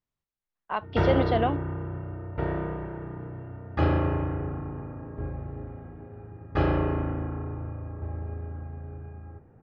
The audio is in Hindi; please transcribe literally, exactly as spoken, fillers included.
आप किचन में चलो।